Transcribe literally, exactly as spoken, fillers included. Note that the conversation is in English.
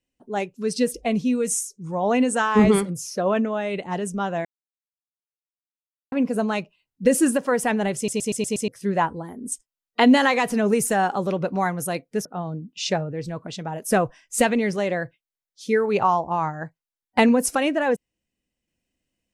like was just, and he was rolling his eyes mm-hmm. and so annoyed at his mother. I mean, because I'm like, this is the first time that I've seen, seen, seen, seen, seen through that lens. And then I got to know Lisa a little bit more and was like, this own show, there's no question about it. So seven years later, here we all are. And what's funny that I was